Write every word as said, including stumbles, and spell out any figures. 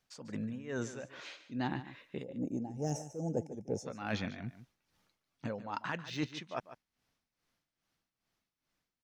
sobremesa e na, e, e na reação daquele personagem, né? É uma adjetivação